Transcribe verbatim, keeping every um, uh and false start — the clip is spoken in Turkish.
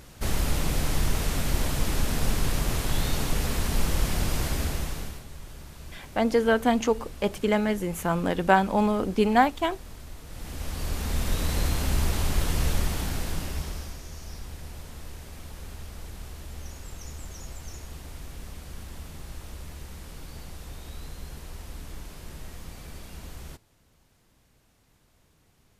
Bence zaten çok etkilemez insanları. Ben onu dinlerken